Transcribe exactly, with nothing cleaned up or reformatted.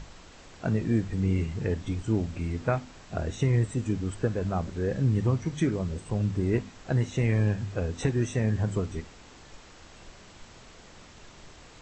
아니 우피미 직조기다 신윤 시주도 스탠드 나브제 니동 축지로는 송대 아니 신윤 체류 신윤 한조직